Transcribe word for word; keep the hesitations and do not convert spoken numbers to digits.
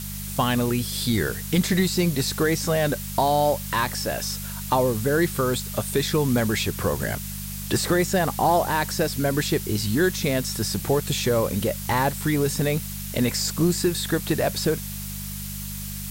finally here. Introducing Disgraceland All Access, our very first official membership program. Disgraceland All Access membership is your chance to support the show and get ad-free listening and exclusive scripted episode